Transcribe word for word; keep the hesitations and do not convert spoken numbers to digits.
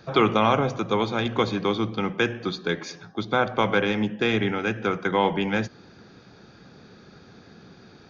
Lähtuvalt on arvestatav osa ICOsid osutunud pettusteks, kust väärtpaberi emiteerinud ettevõte kaob invest-